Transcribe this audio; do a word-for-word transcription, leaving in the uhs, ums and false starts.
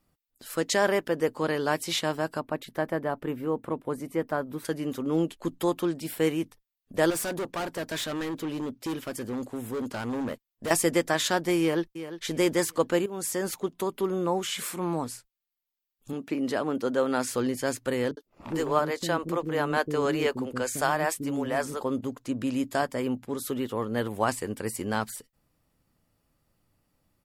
Făcea repede corelații și avea capacitatea de a privi o propoziție tradusă dintr-un unghi cu totul diferit, de a lăsa deoparte atașamentul inutil față de un cuvânt anume, de a se detașa de el și de a-i descoperi un sens cu totul nou și frumos. Împingeam întotdeauna solnița spre el, deoarece am propria mea teorie cum că sarea stimulează conductibilitatea impulsurilor nervoase între sinapse.